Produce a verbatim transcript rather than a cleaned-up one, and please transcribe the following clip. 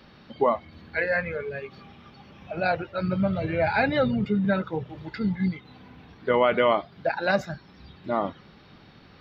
kuwa ƙarya ne wallahi Allah duk dan zaman Najeriya ai ne yanzu mutum biyar ka mutum biyu ne dawa dawa da Alasan na'am